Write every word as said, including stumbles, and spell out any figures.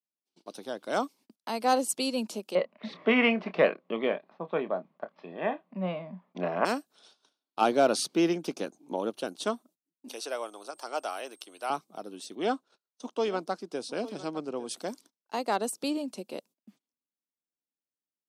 어떻게 할까요? I got a speeding ticket. Speeding ticket. 요게 속도 위반 딱지. 네. 네. I got a speeding ticket. 뭐 어렵지 않죠? get이라고 하는 동사 당하다의 느낌이다. 알아두시고요. 속도 위반 딱지 뗐어요. 다시 한번 들어보실까요? I got a speeding ticket.